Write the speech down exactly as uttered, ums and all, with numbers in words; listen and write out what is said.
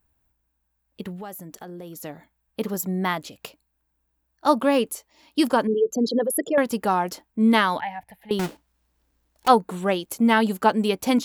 It wasn't a laser. It was magic. Oh, great. You've gotten the attention of a security guard. Now I have to flee. Oh, great. Now you've gotten the attention